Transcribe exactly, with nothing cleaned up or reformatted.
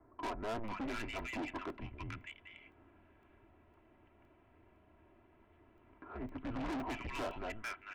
ก่อนหน้านี้ก็ยังทำตัวปกติดีใครจะไปรู้เรื่องของแบบนั้น